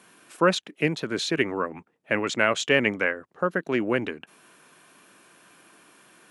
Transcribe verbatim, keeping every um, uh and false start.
frisked into the sitting room and was now standing there, perfectly winded.